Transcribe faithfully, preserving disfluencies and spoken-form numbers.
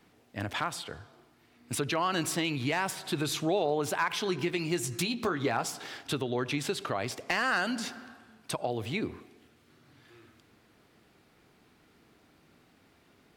and a pastor. And so John, in saying yes to this role, is actually giving his deeper yes to the Lord Jesus Christ and to all of you.